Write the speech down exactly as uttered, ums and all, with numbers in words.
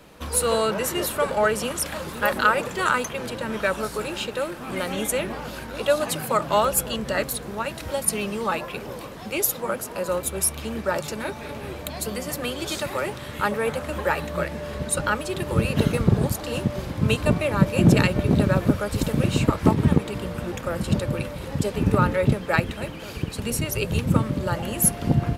So this is from origins. আর আরেকটা eye cream যেটা আমি ব্যবহার করি সেটাও লানিজের, এটাও হচ্ছে for all skin types white plus renew eye cream. This works as also skin ব্রাইটেনার। So this is mainly যেটা করে আন্ডার আইটাকে ব্রাইট করে। সো আমি যেটা করি এটাকে মোস্টলি মেকআপের আগে যে আই ক্রিমটা ব্যবহার করার চেষ্টা করি তখন আমি এটাকে ইনক্লুড করার চেষ্টা করি যাতে একটু আন্ডার আইটা ব্রাইট হয়। So this is again from লানিজ।